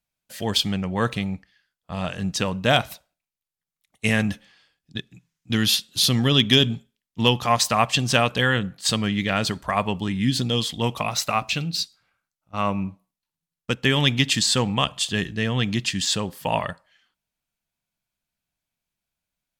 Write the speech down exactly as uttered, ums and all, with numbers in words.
force them into working uh, until death. And th- there's some really good low-cost options out there, and some of you guys are probably using those low-cost options. Um, but they only get you so much. They, they only get you so far.